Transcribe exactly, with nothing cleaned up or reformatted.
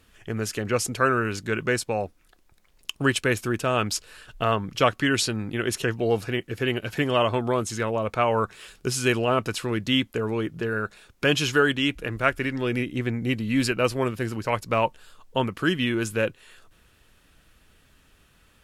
in this game. Justin Turner is good at baseball. Reached base three times. Um, Jock Peterson, you know, is capable of hitting, of hitting, of hitting a lot of home runs. He's got a lot of power. This is a lineup that's really deep. They're really their bench is very deep. In fact, they didn't really need, even need to use it. That's one of the things that we talked about on the preview is that